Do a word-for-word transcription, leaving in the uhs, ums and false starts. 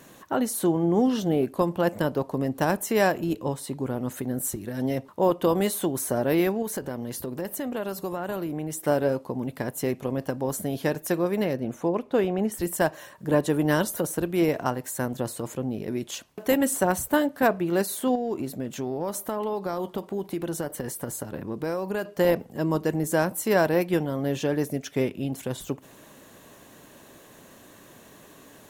ali su nužni kompletna dokumentacija i osigurano finansiranje. O tome su u Sarajevu sedamnaestog decembra razgovarali ministar komunikacija i prometa Bosne i Hercegovine Edin Forto i ministrica građevinarstva Srbije Aleksandra Sofronijević. Teme sastanka bile su, između ostalog, autoput i brza cesta Sarajevo-Beograd te modernizacija regionalne željezničke infrastrukture.